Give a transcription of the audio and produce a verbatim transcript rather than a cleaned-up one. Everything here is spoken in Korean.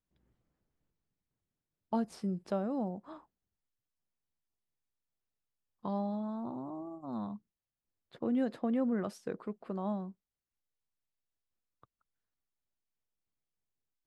아, 진짜요? 아, 전혀, 전혀 몰랐어요. 그렇구나.